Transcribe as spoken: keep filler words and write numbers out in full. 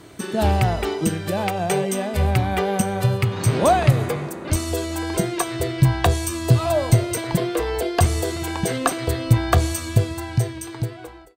tak berdaya. Woi.